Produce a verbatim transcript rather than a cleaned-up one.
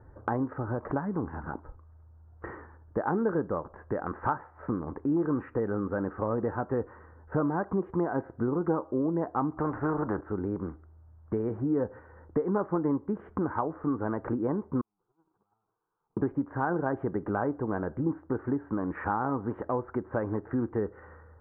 einfacher Kleidung herab. Der andere dort, der an Fasten und Ehrenstellen seine Freude hatte, vermag nicht mehr als Bürger ohne Amt und Würde zu leben. Der hier, der immer von den dichten Haufen seiner Klienten und durch die zahlreiche Begleitung einer dienstbeflissenen Schar sich ausgezeichnet fühlte,